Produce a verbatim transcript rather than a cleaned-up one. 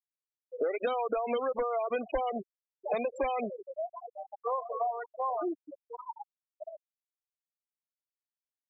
Way to go, down the river, having fun in the sun.